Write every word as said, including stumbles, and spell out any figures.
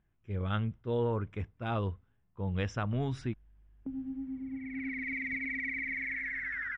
que van todos orquestados con esa música.